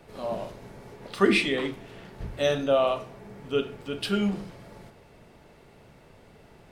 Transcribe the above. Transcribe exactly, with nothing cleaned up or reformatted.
uh, appreciate. And uh, the the two